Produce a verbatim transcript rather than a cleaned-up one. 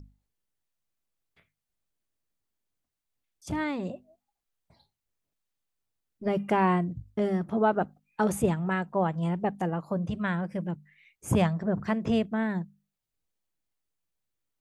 ใช่รายการเออเพราะว่าแบบเอาเสียงมาก่อนไงแล้วแบบแต่ละคนที่มาก็คือแบบเสียงคือแบบขั้นเทพมาก